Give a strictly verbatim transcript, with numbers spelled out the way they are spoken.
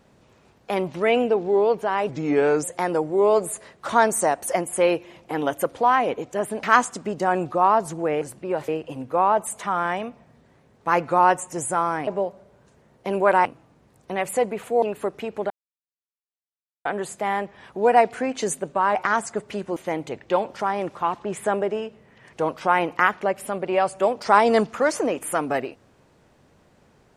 and bring the world's ideas and the world's concepts and say, and let's apply it. It doesn't has to be done God's way. It's be in God's time, by God's design. And what I, and I've said before, for people to understand, what I preach is the Bible. Ask of people authentic. Don't try and copy somebody. Don't try and act like somebody else. Don't try and impersonate somebody.